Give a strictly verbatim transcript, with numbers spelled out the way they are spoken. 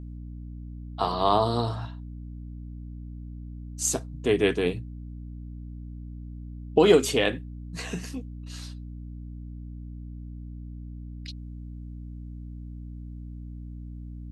啊，想，对对对，我有钱。